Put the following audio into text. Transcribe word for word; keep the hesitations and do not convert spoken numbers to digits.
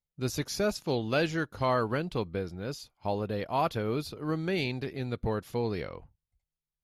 The successful leisure car rental business, Holiday Autos, remained in the portfolio.